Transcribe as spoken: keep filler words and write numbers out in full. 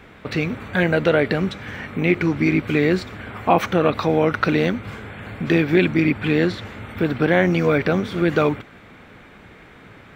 clothing and other items need to be replaced after a covered claim, they will be replaced with brand new items without